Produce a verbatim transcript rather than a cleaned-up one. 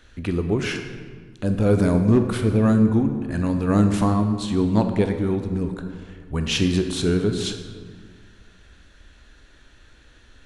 a Gillibush, and though they'll milk for their own good and on their own farms, you'll not get a girl to milk when she's at service.